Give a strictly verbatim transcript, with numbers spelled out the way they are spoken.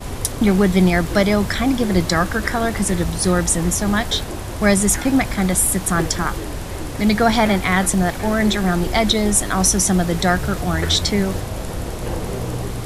your wood veneer, but it'll kind of give it a darker color because it absorbs in so much, whereas this pigment kind of sits on top. I'm going to go ahead and add some of that orange around the edges and also some of the darker orange too.